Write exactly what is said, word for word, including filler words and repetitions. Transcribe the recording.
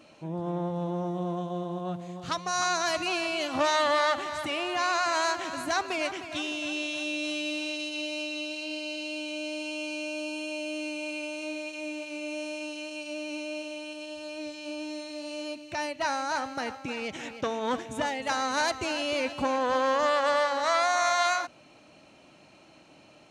हमारी हो सियाज़म की करामत तो जरा देखो।